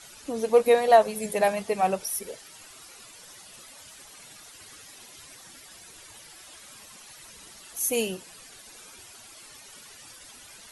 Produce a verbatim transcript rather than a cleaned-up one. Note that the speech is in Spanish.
No sé por qué me la vi, sinceramente, mala opción. Sí.